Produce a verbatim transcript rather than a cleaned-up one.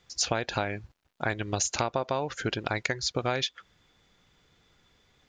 Zweiteilen: einem Mastaba-Bau für den Eingangsbereich